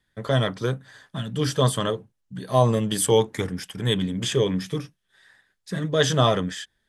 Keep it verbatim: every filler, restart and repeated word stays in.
kaynaklı hani duştan sonra bir alnın bir soğuk görmüştür, ne bileyim bir şey olmuştur. Senin başın ağrımış.